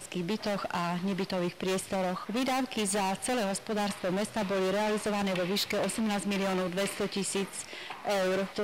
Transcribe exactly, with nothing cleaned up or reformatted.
bytoch a nebytových priestoroch. Výdavky za celé hospodárstvo mesta boli realizované vo výške osemnásť miliónov dvesto tisíc eur.